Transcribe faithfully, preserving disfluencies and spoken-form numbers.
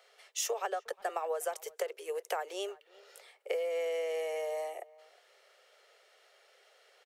شو علاقتنا مع وزارة التربية والتعليم؟